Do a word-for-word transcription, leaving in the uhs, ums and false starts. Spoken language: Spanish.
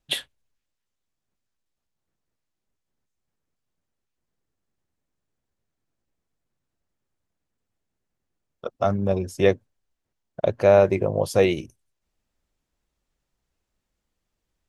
Ándale, sí, ac- acá digamos hay,